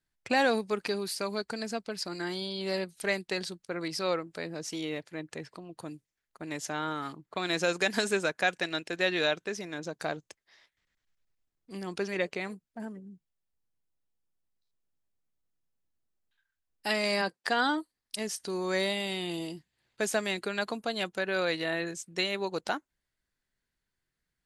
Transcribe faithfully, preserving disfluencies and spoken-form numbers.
Claro, porque justo fue con esa persona ahí de frente del supervisor, pues así de frente es como con, con esa, con esas ganas de sacarte, no antes de ayudarte, sino de sacarte. No, pues mira que a mí- eh, acá estuve pues también con una compañía, pero ella es de Bogotá.